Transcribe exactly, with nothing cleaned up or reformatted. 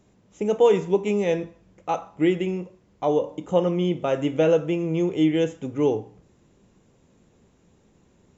Singapore is working and upgrading our economy by developing new areas to grow